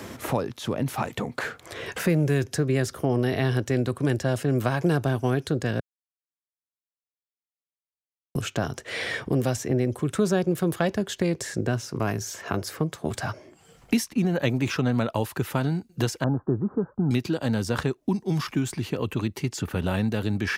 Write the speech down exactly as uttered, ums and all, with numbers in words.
voll zur Entfaltung. Findet Tobias Krone. Er hat den Dokumentarfilm Wagner Bayreuth und der Start. Und was in den Kulturseiten vom Freitag steht, das weiß Hans von Trotha. Ist Ihnen eigentlich schon einmal aufgefallen, dass eines der sichersten Mittel, einer Sache unumstößliche Autorität zu verleihen, darin besteht,